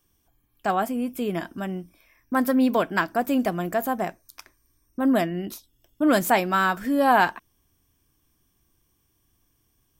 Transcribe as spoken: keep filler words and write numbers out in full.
แต่ว่าซีรีส์จีนอ่ะมันมันจะมีบทหนักก็จริงแต่มันก็จะแบบมันเหมือนมันเหมือนใส่มาเพื่อ